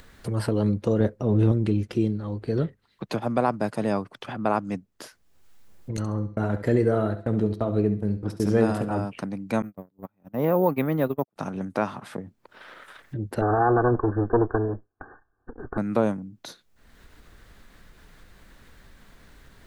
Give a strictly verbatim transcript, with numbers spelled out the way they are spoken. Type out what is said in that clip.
مثلا طارق او يونجل كين او كده. كنت بحب العب باكالي اوي، كنت بحب العب ميد. آه، ده كالي ده كامبيون صعب جدا، انت كنت بس ازاي لا بتلعب؟ لا كانت جامدة والله، يعني هي هو جيمين يا دوبك اتعلمتها حرفيا. انت اعلى رانك في البطولة كان إيه؟ كان دايموند.